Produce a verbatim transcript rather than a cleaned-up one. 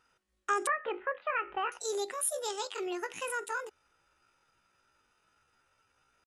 En tant que procurateur, il est considéré comme le représentant de